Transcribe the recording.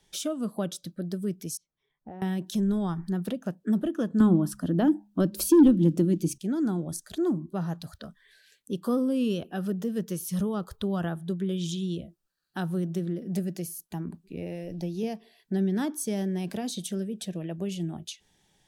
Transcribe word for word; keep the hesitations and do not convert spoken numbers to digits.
Якщо ви хочете подивитись е, кіно, наприклад, наприклад, на Оскар, да? От всі люблять дивитись кіно на Оскар, ну, багато хто. І коли ви дивитесь гру актора в дубляжі, а ви дивитесь, там, де є номінація на найкращу чоловічу роль або жіночу,